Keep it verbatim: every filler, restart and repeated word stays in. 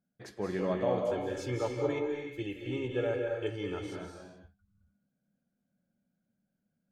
ekspordiloa taotlemine Singapuri, Filipiinidele ja Hiinasse.